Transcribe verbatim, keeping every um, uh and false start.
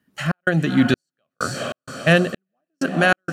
pattern that you discover. And it doesn't matter